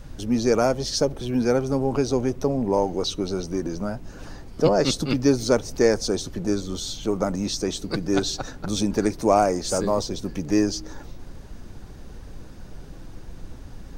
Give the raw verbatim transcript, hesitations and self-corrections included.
Os miseráveis, que sabem que os miseráveis não vão resolver tão logo as coisas deles, não é? Então a estupidez dos arquitetos, a estupidez dos jornalistas, a estupidez dos intelectuais, a Sim. nossa estupidez.